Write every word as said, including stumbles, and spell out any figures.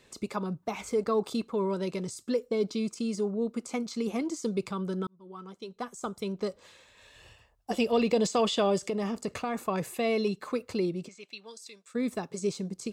to become a better goalkeeper, or are they going to split their duties, or will potentially Henderson become the number one? I think that's something that I think Ole Gunnar Solskjaer is going to have to clarify fairly quickly, because if he wants to improve that position, particularly